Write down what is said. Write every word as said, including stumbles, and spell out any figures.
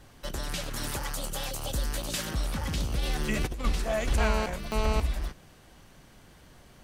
It's food tag time.